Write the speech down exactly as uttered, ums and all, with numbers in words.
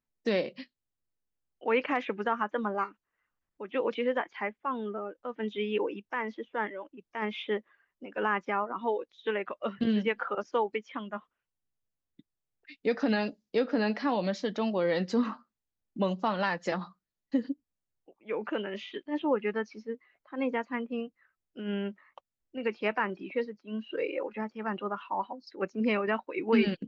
对，我一开始不知道它这么辣，我就我其实才才放了二分之一，我一半是蒜蓉，一半是那个辣椒，然后我吃了一口，呃，直接嗯，咳嗽，被呛到。有可能有可能看我们是中国人就猛放辣椒。有可能是，但是我觉得其实他那家餐厅，嗯，那个铁板的确是精髓耶，我觉得他铁板做的好好吃，我今天有在回味。